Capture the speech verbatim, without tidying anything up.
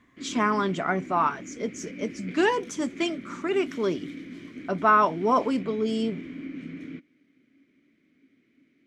challenge our thoughts. It's it's good to think critically about what we believe